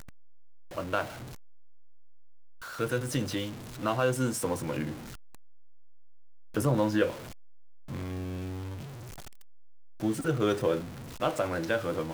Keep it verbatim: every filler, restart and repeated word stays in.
完蛋了，合成是近亲，然后它就是什么什么鱼，有这种东西哦。嗯，不是河豚，它长得很像河豚吗？